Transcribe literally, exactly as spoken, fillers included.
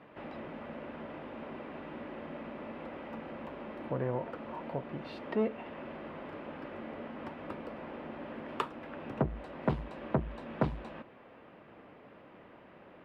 これをコピーして